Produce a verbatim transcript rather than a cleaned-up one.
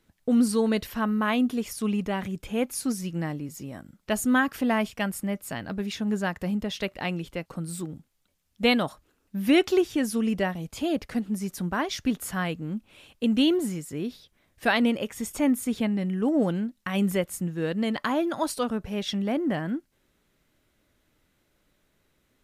um somit vermeintlich Solidarität zu signalisieren. Das mag vielleicht ganz nett sein, aber wie schon gesagt, dahinter steckt eigentlich der Konsum. Dennoch, wirkliche Solidarität könnten Sie zum Beispiel zeigen, indem Sie sich für einen existenzsichernden Lohn einsetzen würden in allen osteuropäischen Ländern